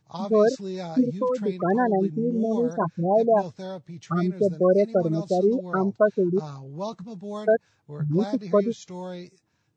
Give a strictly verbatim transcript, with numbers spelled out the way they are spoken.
Obviously, uh, you've trained probably more hypnotherapy trainers than anyone else in the world. Uh, welcome aboard. We're glad to hear your story.